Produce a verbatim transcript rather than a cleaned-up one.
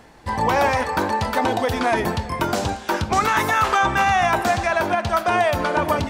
Ouais, comme on peut dire. Mon aïe, ma mère, a fait qu'elle a fait tomber, mais la voigne.